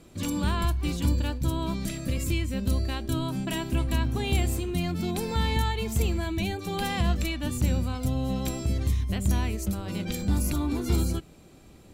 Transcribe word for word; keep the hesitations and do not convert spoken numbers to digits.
De um lápis, de um trator, precisa educador pra trocar conhecimento. O maior ensinamento é a vida, seu valor. Dessa história nós somos os